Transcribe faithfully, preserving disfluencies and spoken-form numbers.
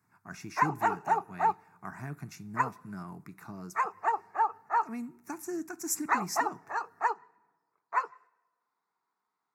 or she should view it that way, or how can she not know because, I mean, that's a that's a slippery slope.